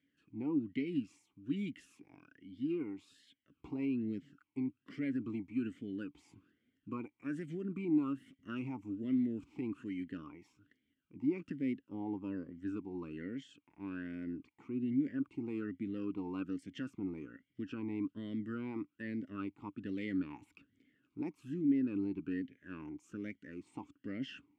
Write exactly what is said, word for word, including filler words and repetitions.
no, days, weeks, uh, years playing with incredibly beautiful lips. But as if it wouldn't be enough, I have one more thing for you guys. Deactivate all of our visible layers and create a new empty layer below the levels adjustment layer, which I name Ombre, and I copy the layer mask. Let's zoom in a little bit and select a soft brush